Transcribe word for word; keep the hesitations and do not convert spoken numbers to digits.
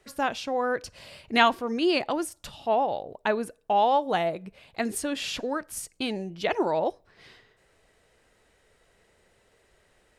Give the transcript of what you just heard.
that short. Now for me, I was tall. I was all leg. And so shorts in general